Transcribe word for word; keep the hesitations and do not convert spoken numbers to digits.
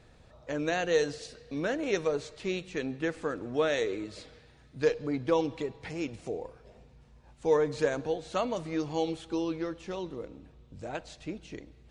And that is, many of us teach in different ways that we don't get paid for. For example, some of you homeschool your children. That's teaching.